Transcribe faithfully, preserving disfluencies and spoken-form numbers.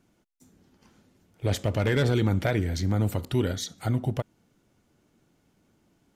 Les papereres alimentàries i manufactures han ocupat